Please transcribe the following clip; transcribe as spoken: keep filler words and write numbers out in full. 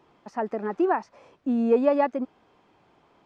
alternativas y ella ya tenía